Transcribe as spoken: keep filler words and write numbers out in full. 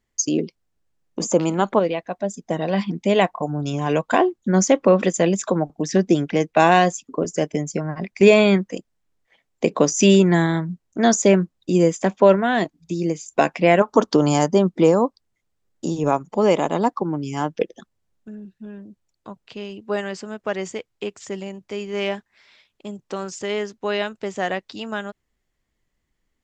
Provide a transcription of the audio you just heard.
posible. Usted misma podría capacitar a la gente de la comunidad local. No sé, puede ofrecerles como cursos de inglés básicos, de atención al cliente, de cocina, no sé. Y de esta forma di, les va a crear oportunidades de empleo y va a empoderar a la comunidad, ¿verdad? Ujú. Ok, bueno, eso me parece excelente idea. Entonces voy a empezar aquí, mano.